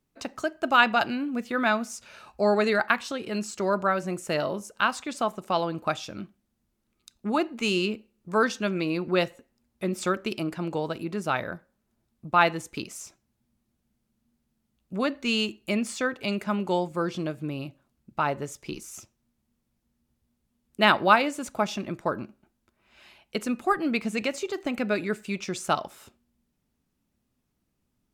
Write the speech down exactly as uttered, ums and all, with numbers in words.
to click the buy button with your mouse or whether you're actually in store browsing sales, ask yourself the following question. Would the version of me with insert the income goal that you desire buy this piece? Would the insert income goal version of me buy this piece? Now, why is this question important? It's important because it gets you to think about your future self.